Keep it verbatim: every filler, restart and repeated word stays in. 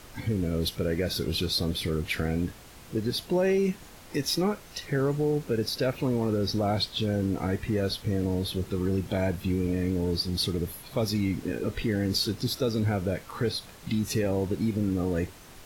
who knows, but I guess it was just some sort of trend. The display, it's not terrible, but it's definitely one of those last-gen I P S panels with the really bad viewing angles and sort of the fuzzy appearance. It just doesn't have that crisp detail that even the like